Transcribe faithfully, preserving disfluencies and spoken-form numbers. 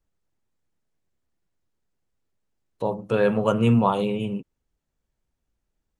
طب مغنيين معينين؟